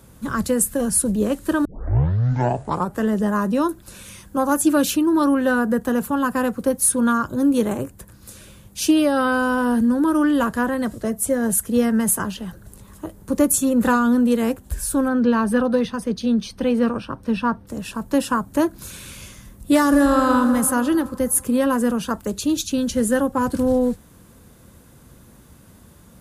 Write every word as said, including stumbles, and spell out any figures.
acest subiect. Aparatele de radio. Notați-vă și numărul de telefon la care puteți suna în direct și uh, numărul la care ne puteți scrie mesaje. Puteți intra în direct sunând la zero doi șase cinci trei zero șapte șapte șapte șapte, iar uh, mesaje ne puteți scrie la zero șapte cinci cinci zero patru